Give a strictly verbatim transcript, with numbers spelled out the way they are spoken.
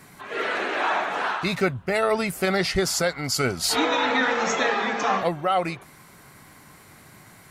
He could barely finish his sentences. Even here in the state of Utah. A rowdy